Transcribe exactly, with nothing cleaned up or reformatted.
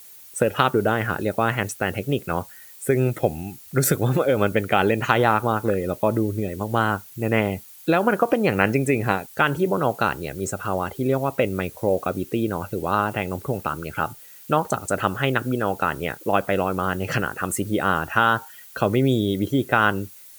เสิร์ชภาพดูได้ฮะเรียกว่า handstand technique เนาะซึ่งผมรู้สึกว่าเออมันเป็นการเล่นท่ายากมากเลยแล้วก็ดูเหนื่อยมากๆแน่ๆแล้วมันก็เป็นอย่างนั้นจริงๆฮะการที่บนอากาศเนี่ยมีสภาวะที่เรียกว่าเป็น microgravity เนาะหรือว่าแรงโน้มถ่วงต่ำเนี่ยครับนอกจากจะทำให้นักบินอวกาศเนี่ยลอยไปลอยมาในขณะทำ ซี พี อาร์ ถ้าเขาไม่มีวิธีการ